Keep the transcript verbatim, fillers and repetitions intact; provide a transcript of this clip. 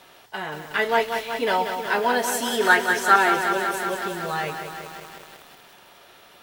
Um, I like, you know, I want to see like the sides, what it's looking like.